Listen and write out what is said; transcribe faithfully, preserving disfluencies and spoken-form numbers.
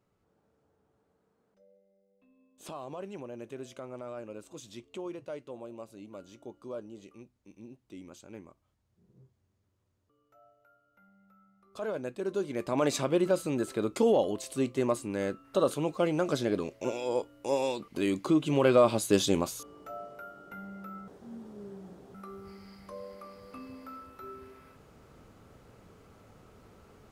さあ、あまりにもね、寝てる時間が長いので、少し実況を入れたいと思います。今、時刻はにじ、んんんって言いましたね、今。彼は寝てる時ね、たまに喋り出すんですけど、今日は落ち着いていますね。ただ、その代わりになんかしないけど、おー、おーっていう空気漏れが発生しています。